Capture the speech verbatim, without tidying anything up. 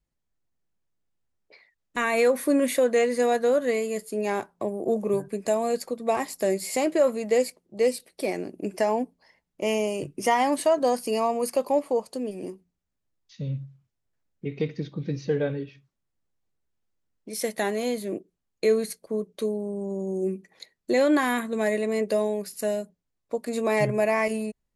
Ah, eu fui no show deles, eu adorei, assim, a- o, o grupo. Então, eu escuto bastante. Sempre ouvi desde, desde pequeno. Então, é, já é um xodó, assim, é uma música conforto minha. Sim. E o que é que tu escutas de sertanejo? De sertanejo, eu escuto Leonardo, Marília Mendonça, um pouquinho de Maiara e Sim. Maraí.